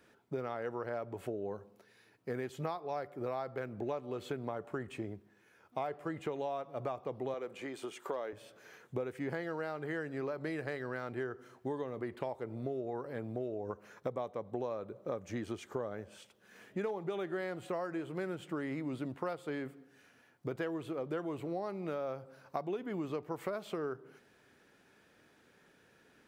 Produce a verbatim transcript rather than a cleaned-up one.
than I ever have before. And it's not like that I've been bloodless in my preaching. I preach a lot about the blood of Jesus Christ. But if you hang around here and you let me hang around here, we're going to be talking more and more about the blood of Jesus Christ. You know, when Billy Graham started his ministry, he was impressive. But there was, uh, there was one, uh, I believe he was a professor.